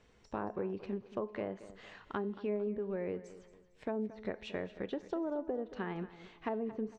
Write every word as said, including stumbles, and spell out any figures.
spot where you can focus on hearing the words from Scripture for just a little bit of time, having some